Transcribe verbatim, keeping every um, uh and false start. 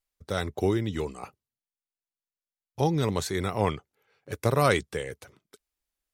Tän kuin juna. Ongelma siinä on, että raiteet,